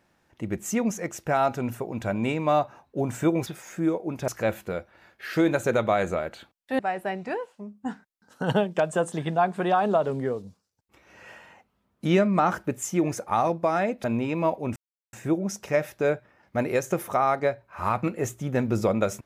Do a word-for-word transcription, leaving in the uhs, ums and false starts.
die Beziehungsexpertin für Unternehmer und Führungskräfte für Unternehmenskräfte. Schön, dass ihr dabei seid. Schön, dabei sein dürfen. Ganz herzlichen Dank für die Einladung, Jürgen. Ihr macht Beziehungsarbeit, Unternehmer und Führungskräfte. Meine erste Frage, haben es die denn besonders